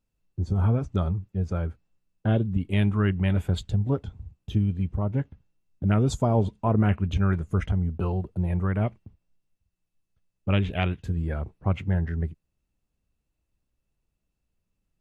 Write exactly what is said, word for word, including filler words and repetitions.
And so how that's done is I've added the Android manifest template to the project. And now this file is automatically generated the first time you build an Android app. But I just added it to the uh, project manager to make it